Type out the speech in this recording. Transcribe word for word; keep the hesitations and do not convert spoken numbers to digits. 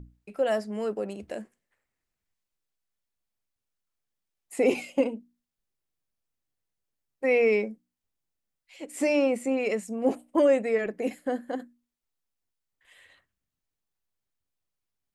película es muy bonita. Sí, sí, sí, sí, es muy, muy divertida.